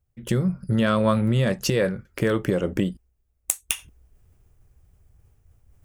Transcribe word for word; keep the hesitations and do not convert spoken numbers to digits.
Cu nyang wang mia acel kelo pyera abic.